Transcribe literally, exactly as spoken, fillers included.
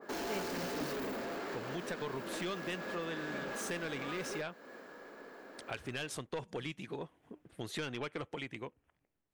con mucha corrupción dentro del seno de la iglesia. Al final son todos políticos, funcionan igual que los políticos.